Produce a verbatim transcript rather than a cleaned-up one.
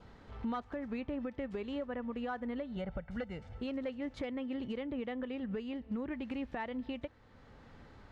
மக்கள் வீட்டை விட்டு வெளியே வர முடியாத நிலை ஏற்பட்டுள்ளது. இந்நிலையில் சென்னையில் இரண்டு இடங்களில் வெயில் நூறு டிகிரி ஃபாரன்ஹீட்